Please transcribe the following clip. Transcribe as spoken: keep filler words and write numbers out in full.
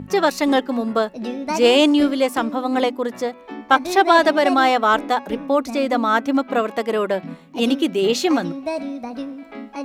കുറച്ച് വർഷങ്ങൾക്ക് മുമ്പ് ജെ എൻ യുവിലെ സംഭവങ്ങളെക്കുറിച്ച് പക്ഷപാതപരമായ വാർത്ത റിപ്പോർട്ട് ചെയ്ത മാധ്യമപ്രവർത്തകരോട് എനിക്ക് ദേഷ്യം വന്നു.